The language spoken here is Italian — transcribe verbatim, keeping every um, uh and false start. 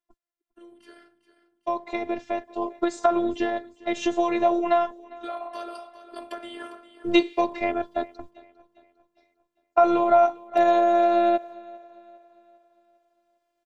Ok, perfetto. Questa luce esce fuori da una lampada, lampadina. Di... Ok, perfetto. Allora, eh...